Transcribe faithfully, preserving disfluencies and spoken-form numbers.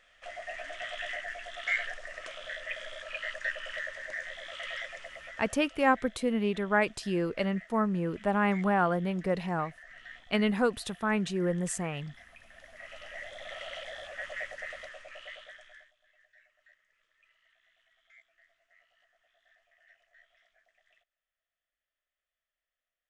I take the opportunity to write to you and inform you that I am well and in good health, and in hopes to find you in the same.